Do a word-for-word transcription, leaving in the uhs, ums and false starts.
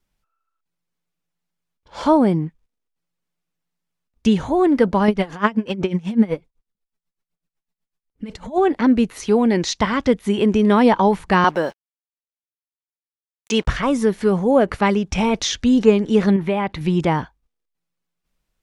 Hohen. Die hohen Gebäude ragen in den Himmel. Mit hohen Ambitionen startet sie in die neue Aufgabe. Die Preise für hohe Qualität spiegeln ihren Wert wider.